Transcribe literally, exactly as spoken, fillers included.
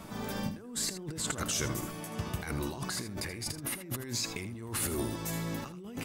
No cell destruction, and locks in taste and flavors in your food. Unlike